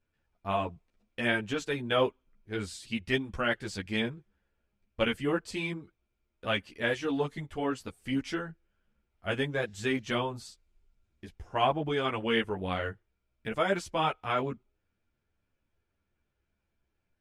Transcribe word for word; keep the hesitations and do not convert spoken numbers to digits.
Uh, and just a note, because he didn't practice again, but if your team, like as you're looking towards the future, I think that Zay Jones is probably on a waiver wire. And if I had a spot, I would